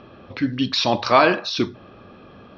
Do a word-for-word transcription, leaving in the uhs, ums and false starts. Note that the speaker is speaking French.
public central se